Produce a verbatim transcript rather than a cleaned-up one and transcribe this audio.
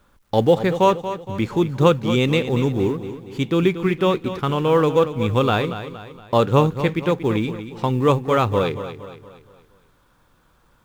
অৱশেষত বিশুদ্ধ ডিএনএ অণুবোৰ শীতলীকৃত ইথানলৰ লগত মিহলাই অধঃক্ষেপিত কৰি সংগ্ৰহ কৰা হয়।